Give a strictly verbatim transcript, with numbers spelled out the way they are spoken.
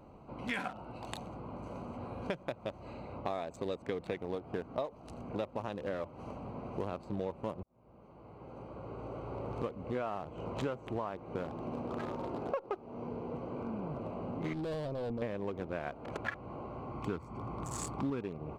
Yeah. All right, so let's go take a look here. Oh, left behind the arrow. We'll have some more fun. But gosh, just like that. Man, oh man, look at that. Just splitting.